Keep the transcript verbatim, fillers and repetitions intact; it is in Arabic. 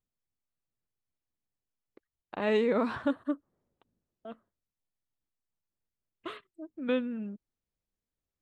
ايوه. من